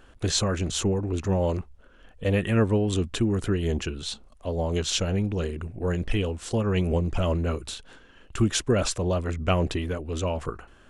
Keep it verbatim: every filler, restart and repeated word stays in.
The sergeant's sword was drawn, and at intervals of two or three inches along its shining blade were impaled fluttering one-pound notes to express the lavish bounty that was offered.